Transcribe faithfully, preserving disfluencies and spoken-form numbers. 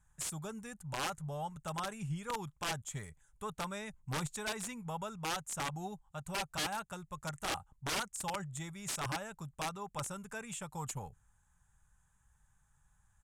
સુગંધિત બાથ બોમ્બ તમારી હીરો ઉત્પાદ છે, તો તમે મોઇશ્ચરાઇઝિંગ બબલ બાથ સાબુ અથવા કાયાકલ્પ કરતા બાથ સોલ્ટ જેવી સહાયક ઉત્પાદો પસંદ કરી શકો છો.